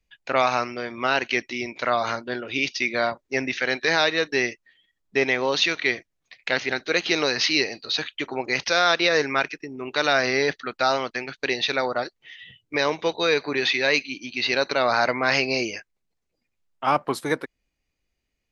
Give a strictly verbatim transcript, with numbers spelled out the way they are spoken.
trabajando en marketing, trabajando en logística y en diferentes áreas de, de negocio que, que al final tú eres quien lo decide. Entonces, yo como que esta área del marketing nunca la he explotado, no tengo experiencia laboral, me da un poco de curiosidad y, qui- y quisiera trabajar más en ella. Ah, pues fíjate.